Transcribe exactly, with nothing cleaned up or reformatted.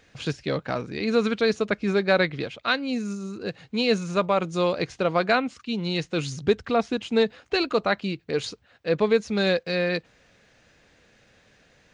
wszystkie okazje. I zazwyczaj jest to taki zegarek, wiesz, ani z, nie jest za bardzo ekstrawagancki, nie jest też zbyt klasyczny, tylko taki, wiesz, powiedzmy...